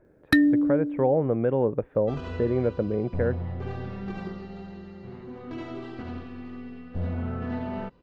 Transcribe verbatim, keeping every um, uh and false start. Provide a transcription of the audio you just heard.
The credits roll in the middle of the film, stating that the main character